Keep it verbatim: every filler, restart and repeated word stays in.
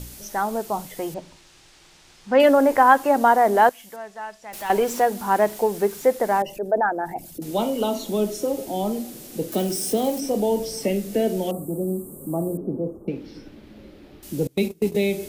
इस गांव में पहुंच गई है। वहीं उन्होंने कहा कि हमारा लक्ष्य दो हज़ार सैंतालीस तक भारत को विकसित राष्ट्र बनाना है। One last word, sir, on the concerns about center not giving money to the states. The big debate